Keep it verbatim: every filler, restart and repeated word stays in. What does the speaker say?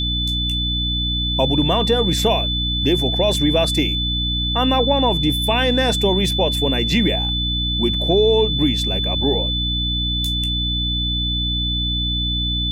Obudu Mountain Resort dey for Cross River State and na one of the finest tourist spots for Nigeria with cold breeze like abroad.